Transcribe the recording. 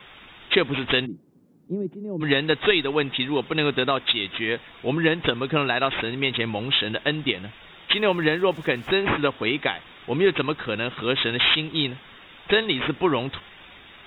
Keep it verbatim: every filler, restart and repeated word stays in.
却不是真理。因为今天我们人的罪的问题如果不能够得到解决，我们人怎么可能来到神面前蒙神的恩典呢？今天我们人若不肯真实的悔改，我们又怎么可能合神的心意呢？真理是不容